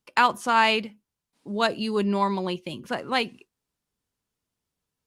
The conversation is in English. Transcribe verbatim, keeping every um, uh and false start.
outside what you would normally think. Like, like